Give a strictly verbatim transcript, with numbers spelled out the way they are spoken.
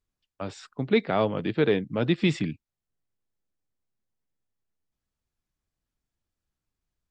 Más complicado, más diferente, más difícil.